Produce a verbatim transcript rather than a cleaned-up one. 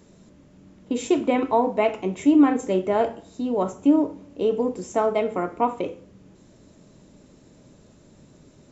he shipped them all back and three months later he was still able to sell them for a profit